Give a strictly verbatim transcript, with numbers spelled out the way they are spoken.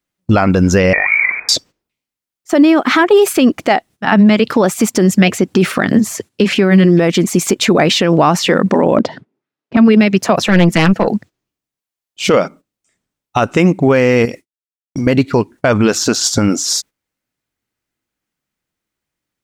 London's air. So Neil, how do you think that a medical assistance makes a difference if you're in an emergency situation whilst you're abroad? Can we maybe talk through an example? Sure. I think where medical travel assistance